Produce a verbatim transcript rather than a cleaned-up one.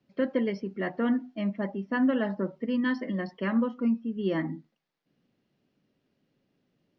Aristóteles y Platón, enfatizando las doctrinas en las que ambos coincidían.